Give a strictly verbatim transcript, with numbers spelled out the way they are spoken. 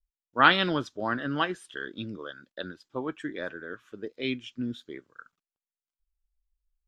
Ryan was born in Leicester, England, and is poetry editor for The Age newspaper.